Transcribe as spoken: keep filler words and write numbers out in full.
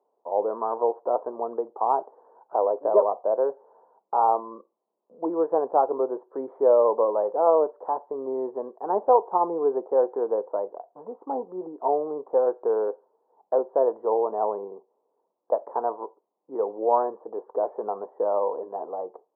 all their Marvel stuff in one big pot. I like that yep. a lot better. Um, we were kind of talking about this pre-show about like, oh, it's casting news, and, and I felt Tommy was a character that's like, this might be the only character outside of Joel and Ellie that kind of, you know, warrants a discussion on the show, in that like